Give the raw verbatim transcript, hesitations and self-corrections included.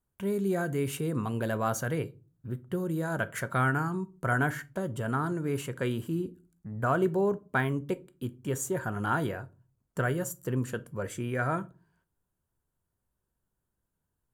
ऑस्ट्रेलियादेशे मङ्गलवासरे विक्टोरियारक्षकाणां प्रणष्टजनान्वेषकैः डालिबोर् पैण्टिक् इत्यस्य हननाय त्रयस्त्रिंशत् वर्षीयः